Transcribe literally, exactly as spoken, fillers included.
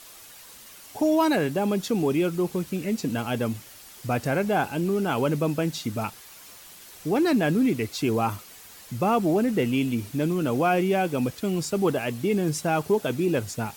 Kowa na da damar cin moriyar dokokin 'yancin ɗan adam ba tare da an nuna wani bambanci ba. Wannan na nuni da cewa babu wani dalili na nuna wariya ga mutum saboda addininsa ko ƙabilarsa